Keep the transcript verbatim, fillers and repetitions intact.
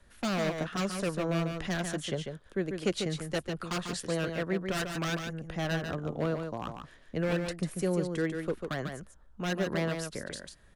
Follow the house served along the passage and through the kitchen, stepping cautiously on every dark mark in the pattern of the oilcloth, in order to conceal his dirty footprints. Margaret ran upstairs.